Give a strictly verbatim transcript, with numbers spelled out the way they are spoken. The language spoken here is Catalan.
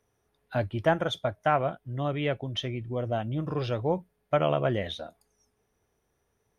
A qui tant respectava no havia aconseguit guardar ni un rosegó per a la vellesa.